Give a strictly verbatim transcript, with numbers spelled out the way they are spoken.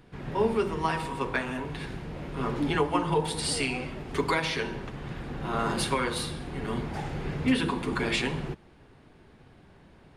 Over the life of a band, um, you know, one hopes to see progression uh, as far as, you know, musical progression.